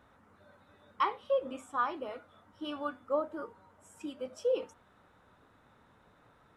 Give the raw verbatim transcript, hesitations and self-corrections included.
And he decided he would go to see the chiefs.